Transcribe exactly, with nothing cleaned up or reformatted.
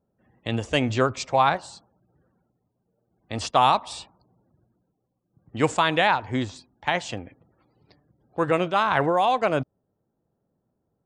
and the thing jerks twice and stops, you'll find out who's passionate. We're going to die. We're all going to die.